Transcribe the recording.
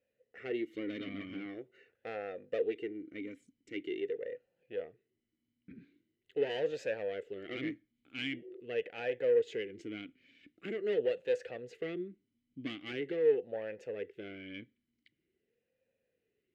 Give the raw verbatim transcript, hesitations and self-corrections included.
how do you flirt? I don't know how. Um, but we can, I guess, take it either way. Yeah. Well, I'll just say how I flirt. Okay. I'm, I like I go straight into that. I don't know what this comes from, but I go more into like the